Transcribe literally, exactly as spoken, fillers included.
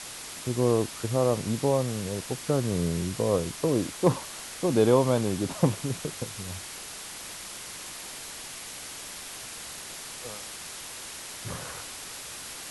그거 그 사람 이 번에 뽑자니 이거 또 또 또 내려오면은 이게 다 문제거든요. 어.